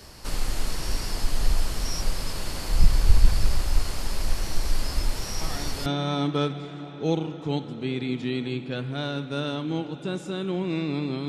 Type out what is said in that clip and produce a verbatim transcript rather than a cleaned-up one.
اركض برجلك هذا مغتسل